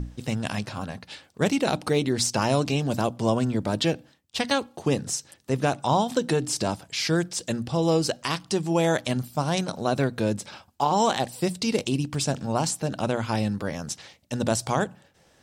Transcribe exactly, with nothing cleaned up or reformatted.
Anything iconic. Ready to upgrade your style game without blowing your budget? Check out Quince. They've got all the good stuff, shirts and polos, activewear, and fine leather goods, all at fifty to eighty percent less than other high-end brands. And the best part?